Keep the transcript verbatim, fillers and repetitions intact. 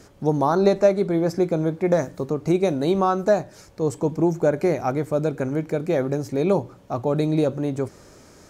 वो मान लेता है कि प्रीवियसली कन्विक्टेड है तो तो ठीक है, नहीं मानता है तो उसको प्रूव करके आगे फर्दर कन्विक्ट करके एविडेंस ले लो, अकॉर्डिंगली अपनी जो